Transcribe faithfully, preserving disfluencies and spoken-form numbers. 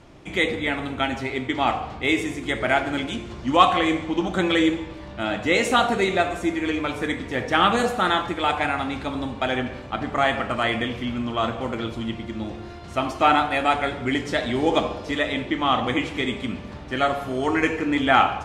കയറ്റുകയാണെന്നും കാണിച്ച് എം പിമാർ A I C സിക്ക് പരാതി നൽകി. യുവാക്കളെയും പുതുമുഖങ്ങളെയും ജയസാധ്യതയില്ലാത്ത സീറ്റുകളിൽ മത്സരിപ്പിച്ച് ചാവേർ സ്ഥാനാർത്ഥികളാക്കാനാണ് നീക്കമെന്നും പലരും അഭിപ്രായപ്പെട്ടതായി ഡൽഹിയിൽ നിന്നുള്ള റിപ്പോർട്ടുകൾ സൂചിപ്പിക്കുന്നു. സംസ്ഥാന നേതാക്കൾ വിളിച്ച യോഗം ചില എം പിമാർ ബഹിഷ്കരിക്കും, ചിലർ ഫോണെടുക്കുന്നില്ല.